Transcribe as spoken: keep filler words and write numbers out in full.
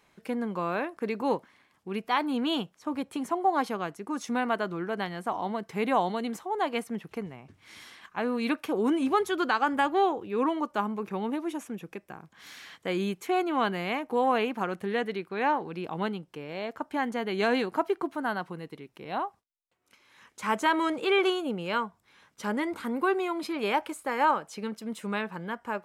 좋겠는걸. 그리고 우리 따님이 소개팅 성공하셔가지고 주말마다 놀러 다녀서 어머, 되려 어머님 서운하게 했으면 좋겠네. 아유, 이렇게 오늘 이번 주도 나간다고 요런 것도 한번 경험해 보셨으면 좋겠다. 자, 이 이십일의 Go Away 바로 들려드리고요. 우리 어머님께 커피 한 잔의 여유, 커피 쿠폰 하나 보내드릴게요. 자자문 일이님이요. 저는 단골 미용실 예약했어요. 지금쯤 주말 반납하고